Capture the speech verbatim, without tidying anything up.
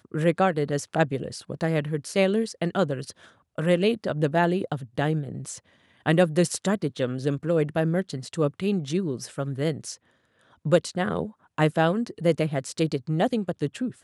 regarded as fabulous what I had heard sailors and others relate of the Valley of Diamonds, and of the stratagems employed by merchants to obtain jewels from thence. But now I found that they had stated nothing but the truth,